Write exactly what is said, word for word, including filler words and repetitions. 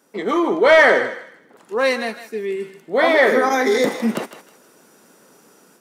Who? Where? Right next to me. Where? I'm crying.